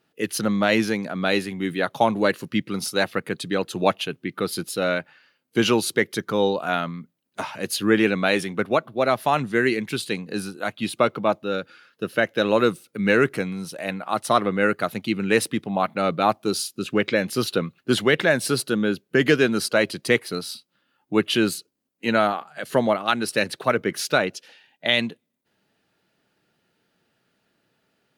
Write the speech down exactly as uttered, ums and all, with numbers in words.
It's an amazing, amazing movie. I can't wait for people in South Africa to be able to watch it because it's a visual spectacle. Um, it's really an amazing. But what, what I find very interesting is, like you spoke about the the fact that a lot of Americans and outside of America, I think even less people might know about this this wetland system. This wetland system is bigger than the state of Texas, which is, you know, from what I understand, it's quite a big state. And